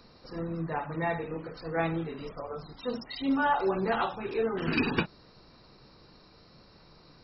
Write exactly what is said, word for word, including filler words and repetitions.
lokacin damuna da lokacin rani da dai sauransu. Shi ma wannan akwai irin